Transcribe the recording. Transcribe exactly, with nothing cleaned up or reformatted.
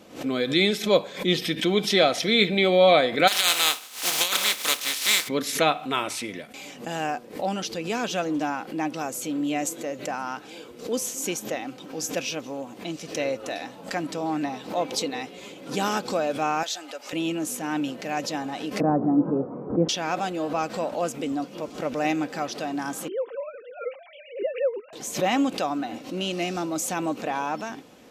jedinstvo institucija svih nivoa i građana u borbi protiv svih vrsta nasilja. E, ono što ja želim da naglasim jeste da uz sistem, uz državu, entitete, kantone, općine, jako je važan doprinos samih građana i građanki rješavanju ovako ozbiljnog problema kao što je nasilje. Svemu tome mi nemamo samo prava